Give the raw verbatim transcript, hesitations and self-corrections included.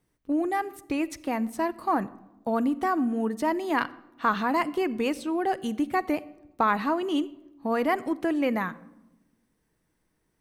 ᱯᱩᱱᱟᱱ stage cancer ᱠᱷᱚᱱ ᱚᱱᱤᱛᱟ ᱢᱩᱨᱡᱟᱱᱤᱭᱟᱜ ᱦᱟᱦᱟᱲᱟᱜ ᱜᱮ ᱵᱮᱥ ᱨᱩᱣᱟᱹᱲᱚᱜ ᱤᱫᱤ ᱠᱟᱛᱮ ᱯᱟᱲᱦᱟᱣ ᱤᱧᱤᱧ ᱦᱚᱭᱨᱟᱱ ᱩᱛᱟᱹᱨ ᱞᱮᱱᱟ ᱾